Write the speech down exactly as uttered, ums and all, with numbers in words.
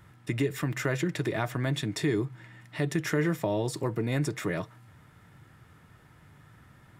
To get from Treasure to the aforementioned two, head to Treasure Falls or Bonanza Trail.